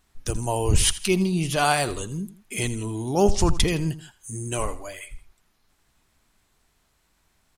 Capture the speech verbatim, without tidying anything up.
the Moskenes Island in Lofoten, Norway.